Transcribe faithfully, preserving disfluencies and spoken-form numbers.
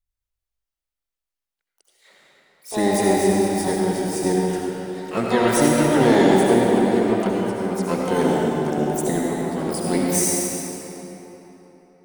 Sí, sí, sí, sí es cierto, sí es cierto. Aunque recientemente están implementando también como es parte del del este, como son los Winx.